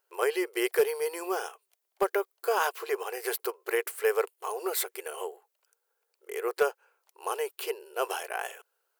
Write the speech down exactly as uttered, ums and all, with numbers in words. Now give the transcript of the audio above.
मैले बेकरी मेन्युमा पटक्क आफूले भने जस्तो ब्रेड फ्लेभर पाउन सकिनँ हौ। मेरो त मनै खिन्न भएर आयो।